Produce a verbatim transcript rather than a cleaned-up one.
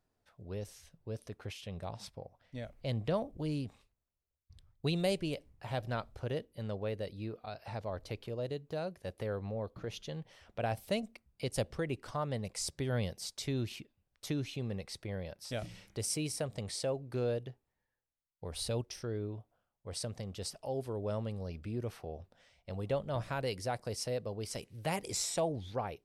with with the Christian gospel. Yeah. And don't we, we maybe have not put it in the way that you uh, have articulated, Doug, that they're more Christian, but I think it's a pretty common experience to, to human experience, yeah. to see something so good or so true or something just overwhelmingly beautiful, and we don't know how to exactly say it, but we say, that is so right.